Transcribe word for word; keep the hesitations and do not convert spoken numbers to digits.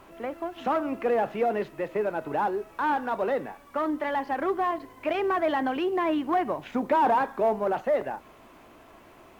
¿Flejos? Son creaciones de seda natural Ana Bolena. Contra las arrugas, crema de lanolina y huevo. Su cara como la seda.